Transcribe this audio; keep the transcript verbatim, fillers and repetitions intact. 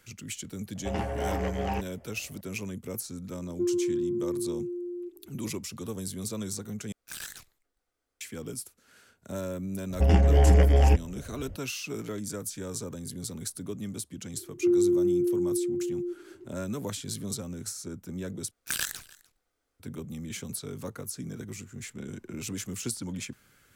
Rzeczywiście ten tydzień e, też wytężonej pracy dla nauczycieli, bardzo dużo przygotowań związanych z zakończeniem świadectw e, nagród wyróżnionych, ale też realizacja zadań związanych z Tygodniem Bezpieczeństwa, przekazywanie informacji uczniom, e, no właśnie związanych z tym, jak bezpiecznie tygodnie, miesiące wakacyjne, tak żebyśmy, żebyśmy wszyscy mogli się